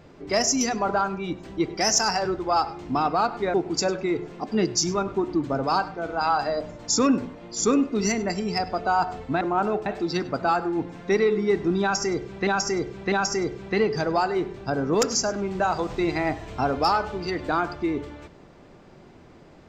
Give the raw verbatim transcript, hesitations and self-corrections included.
कैसी है मर्दानगी, ये कैसा है रुतबा, माँ बाप के को कुचल के अपने जीवन को तू बर्बाद कर रहा है। सुन सुन तुझे नहीं है पता, मैं मानो मैं तुझे बता दूं, तेरे लिए दुनिया से तेरा से तेरा से तेरे घर वाले हर रोज शर्मिंदा होते हैं, हर बार तुझे डांट के